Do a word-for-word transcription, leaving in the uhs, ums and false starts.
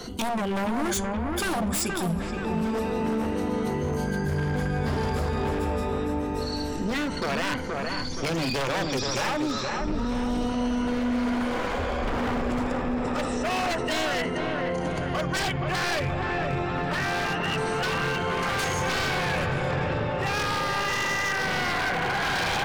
Είναι λόγος και μουσική. Μια φορά, για έναν καιρό παιδιά μου, a Thursday, a red day, and the sun rises.